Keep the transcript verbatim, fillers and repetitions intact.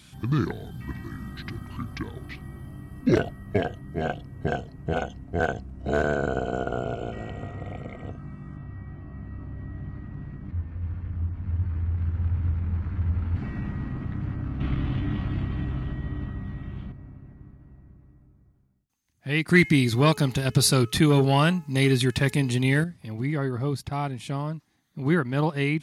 and they are middle-aged and creeped out. Hey Creepies, welcome to episode two oh one. Nate is your tech engineer, and we are your hosts, Todd and Sean. And we are middle-aged